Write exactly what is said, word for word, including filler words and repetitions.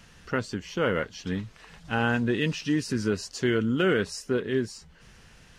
impressive show actually, and it introduces us to a Lewis that is